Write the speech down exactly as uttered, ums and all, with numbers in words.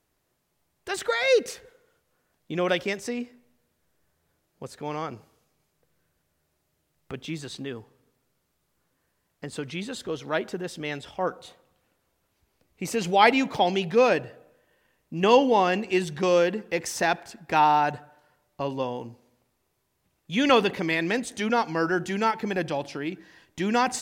That's great. You know what I can't see? What's going on? But Jesus knew. And so Jesus goes right to this man's heart. He says, why do you call me good? No one is good except God alone. You know the commandments. Do not murder. Do not commit adultery. Do not